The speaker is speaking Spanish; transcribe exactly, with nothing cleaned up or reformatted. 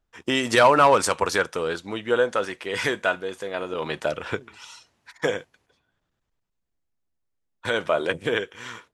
Y lleva una bolsa, por cierto, es muy violento, así que tal vez tengan ganas de vomitar. Vale.